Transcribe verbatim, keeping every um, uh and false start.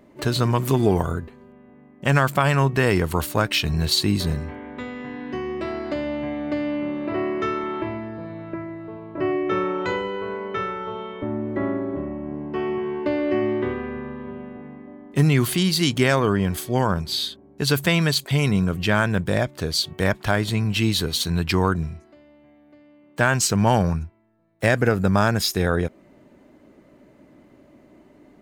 baptism of the Lord, and our final day of reflection this season. In the Uffizi Gallery in Florence is a famous painting of John the Baptist baptizing Jesus in the Jordan. Don Simone, abbot of the monastery